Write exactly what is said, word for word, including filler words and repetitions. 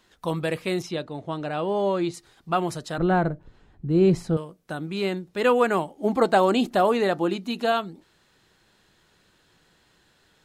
convergencia con Juan Grabois, vamos a charlar de eso también. Pero bueno, un protagonista hoy de la política